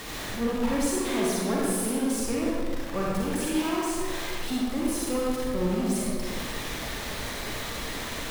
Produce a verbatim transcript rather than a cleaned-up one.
When a person has once seen a spirit, or thinks he has, he thenceforth believes it.